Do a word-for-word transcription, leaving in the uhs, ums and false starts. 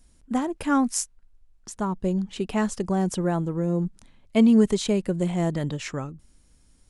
That accounts—" Stopping, she cast a glance around the room, ending with a shake of the head and a shrug.